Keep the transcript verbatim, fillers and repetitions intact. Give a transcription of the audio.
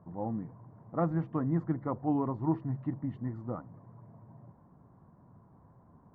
волны. Разве что несколько полуразрушенных кирпичных зданий.